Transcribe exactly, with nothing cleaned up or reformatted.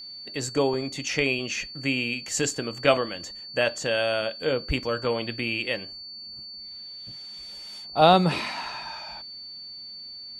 is going to change the system of government that uh, uh, people are going to be in? Um,